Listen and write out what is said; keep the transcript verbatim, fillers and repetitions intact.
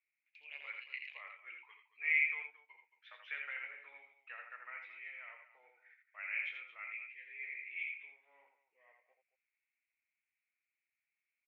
थोड़ा बहुत बस इस बचेगा। बात बिल्कुल, नहीं तो सबसे पहले तो क्या करना चाहिए आपको फाइनेंशियल प्लानिंग के लिए, एक तो वो आपको